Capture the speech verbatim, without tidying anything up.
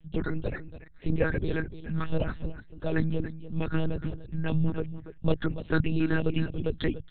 கலைஞர் மகாநதி நம்முடன் மற்றும் வசதியிலாவது இவற்றை